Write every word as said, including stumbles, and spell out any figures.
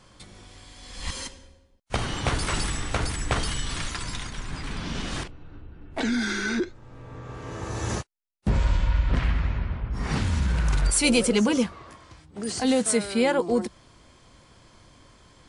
Свидетели были? Люцифер, утро...